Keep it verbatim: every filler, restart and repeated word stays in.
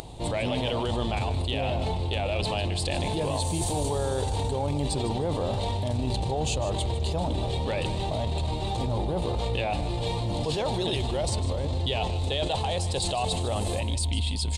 right? Like at a river mouth. Yeah. Yeah, yeah that was my understanding yeah, as well. Yeah, these people were going into the river, and these bull sharks were killing them. Right. Like, you know, river. Yeah. Well, they're really aggressive, right? Yeah. They have the highest testosterone of any species of